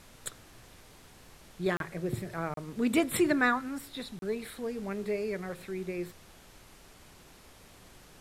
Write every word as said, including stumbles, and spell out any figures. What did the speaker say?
Yeah, it was. Um, we did see the mountains just briefly one day in our three days.